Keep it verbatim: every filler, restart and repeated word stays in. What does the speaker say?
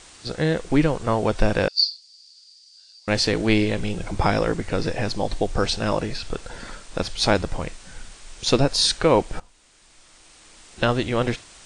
We don't know what that is. When I say we, I mean the compiler, because it has multiple personalities, but that's beside the point. So that scope, now that you understand